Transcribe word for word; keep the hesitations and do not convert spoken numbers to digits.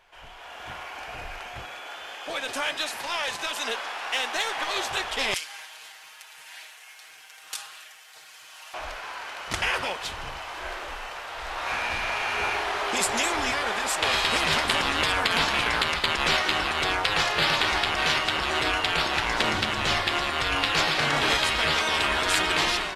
Boy, the time just flies, doesn't it? And there goes the king. Ouch! He's nearly out of this one. Here comes the